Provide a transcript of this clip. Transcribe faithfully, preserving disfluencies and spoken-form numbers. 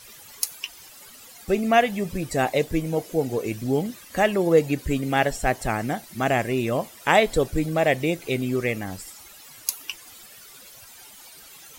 Piny mar Jupiter e piny mokwongo e duong' kaluwe gi piny mar Saturn mar ariyo, aeto piny mar adek en Uranus.